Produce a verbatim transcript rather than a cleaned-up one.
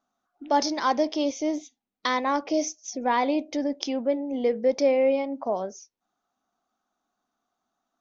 But in other cases, anarchists rallied to the Cuban libertarian cause.